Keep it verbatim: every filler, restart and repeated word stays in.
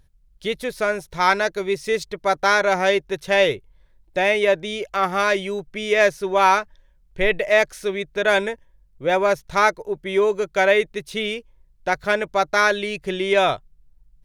किछु संस्थानक विशिष्ट पता रहैत छै, तेँ यदि अहाँ यूपीएस वा फेडएक्स वितरण व्यवस्थाक उपयोग करैत छी तखन पता लीख लिअ।